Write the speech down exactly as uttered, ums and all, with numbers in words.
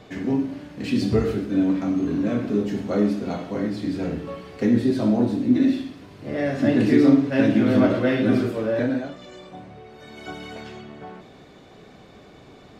She's perfect now, alhamdulillah. ابتدت تشوف كويس، تلعب كويس. She's happy. Can you say some words in English? Yeah, thank you. you. Thank, thank you very much. Very beautiful.